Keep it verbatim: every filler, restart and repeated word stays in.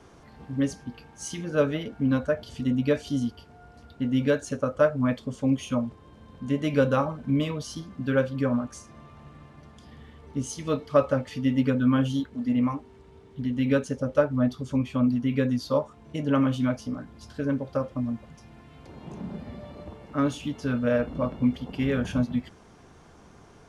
Je m'explique. Si vous avez une attaque qui fait des dégâts physiques, les dégâts de cette attaque vont être fonction des dégâts d'armes, mais aussi de la vigueur max. Et si votre attaque fait des dégâts de magie ou d'éléments, les dégâts de cette attaque vont être fonction des dégâts des sorts et de la magie maximale. C'est très important à prendre en compte. Ensuite, ben, pas compliqué, chance de crit.